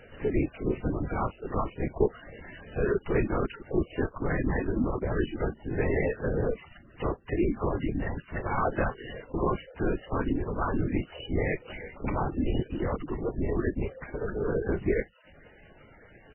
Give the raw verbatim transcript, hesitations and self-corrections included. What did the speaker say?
Pericolo, catastrofico, poi forse quello non aveva totri godine rada, gost Stvari Milovanović je glavni i odgovorni urednik Direkt.